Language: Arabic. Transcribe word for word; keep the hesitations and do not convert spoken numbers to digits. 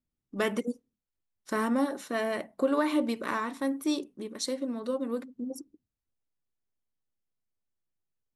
بدري. فاهمة؟ فكل واحد بيبقى عارفة انتي بيبقى شايف الموضوع من وجهة نظر.